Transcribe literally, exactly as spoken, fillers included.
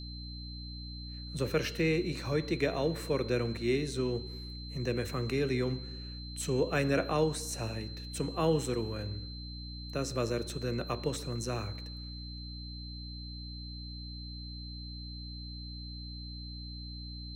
So verstehe ich heutige Aufforderung Jesu in dem Evangelium zu einer Auszeit, zum Ausruhen, das, was er zu den Aposteln sagt.